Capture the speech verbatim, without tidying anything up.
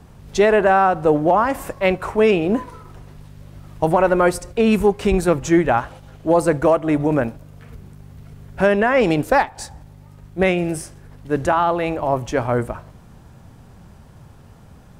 Jedediah, the wife and queen of one of the most evil kings of Judah, was a godly woman. Her name, in fact, means the darling of Jehovah.